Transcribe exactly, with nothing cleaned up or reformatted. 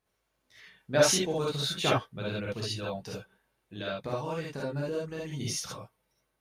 Merci pour votre soutien, Madame la Présidente. La parole est à Madame la ministre.